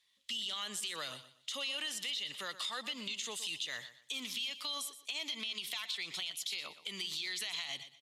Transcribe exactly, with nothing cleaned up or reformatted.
Beyond Zero, Toyota's vision for a carbon-neutral future, in vehicles and in manufacturing plants too, in the years ahead.